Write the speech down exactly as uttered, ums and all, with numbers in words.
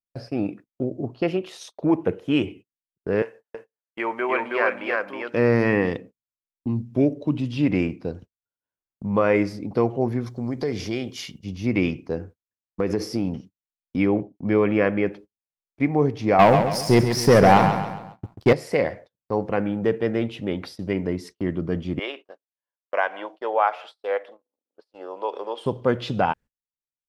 Assim, o o que a gente escuta aqui, né, E o meu e o meu alinhamento alinhamento é um pouco de direita, mas então eu convivo com muita gente de direita, mas assim, eu meu alinhamento primordial sempre será o que é certo. Então, para mim, independentemente se vem da esquerda ou da direita, para mim o que eu acho certo, assim, eu não eu não sou partidário.